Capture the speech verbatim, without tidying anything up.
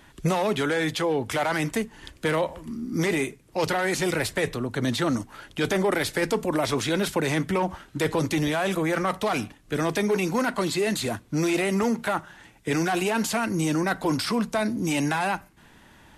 No, yo le he dicho claramente, pero mire, otra vez el respeto, lo que menciono. Yo tengo respeto por las opciones, por ejemplo, de continuidad del gobierno actual, pero no tengo ninguna coincidencia. No iré nunca en una alianza, ni en una consulta, ni en nada